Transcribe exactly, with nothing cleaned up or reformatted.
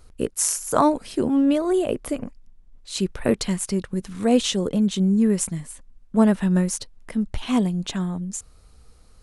It's so humiliating, she protested with racial ingenuousness, one of her most compelling charms.